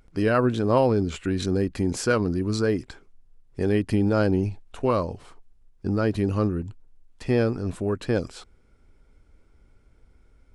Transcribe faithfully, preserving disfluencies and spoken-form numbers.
The average in all industries in eighteen seventy was eight. In eighteen ninety, twelve. In nineteen hundred, ten and four-tenths.